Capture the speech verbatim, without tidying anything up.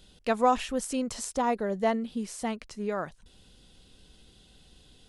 Gavroche was seen to stagger, then he sank to the earth.